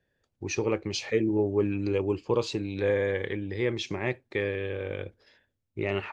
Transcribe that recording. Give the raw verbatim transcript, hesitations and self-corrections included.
وشغلك مش حلو وال- والفرص ال- اللي هي مش معاك، آه، يعني